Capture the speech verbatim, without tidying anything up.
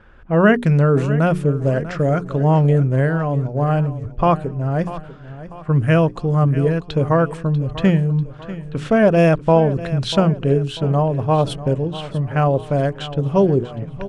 I reckon there's enough of that truck along in there on the line of the pocket knife, from Hell Columbia to Hark from the Tomb, to fat up all the consumptives in all the hospitals from Halifax to the Holy Land.